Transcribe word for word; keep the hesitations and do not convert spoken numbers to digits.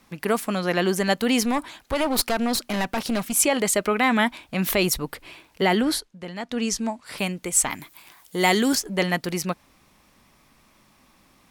Micrófonos de la Luz del Naturismo, puede buscarnos en la página oficial de este programa en Facebook, La Luz del Naturismo Gente Sana. La Luz del Naturismo